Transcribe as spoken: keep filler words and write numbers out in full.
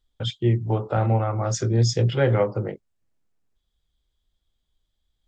Acho que botar a mão na massa ali é sempre legal também.